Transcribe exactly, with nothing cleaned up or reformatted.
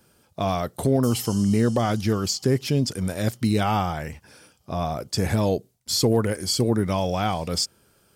uh, corners from nearby jurisdictions and the F B I uh, to help sort it, sort it all out.